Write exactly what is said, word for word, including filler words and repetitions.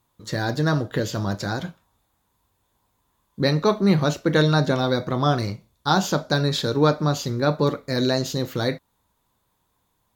છે આજના મુખ્ય સમાચાર. બેંકોકની હોસ્પિટલના જણાવ્યા પ્રમાણે આ સપ્તાહની શરૂઆતમાં સિંગાપોર એરલાઇન્સની ફ્લાઇટ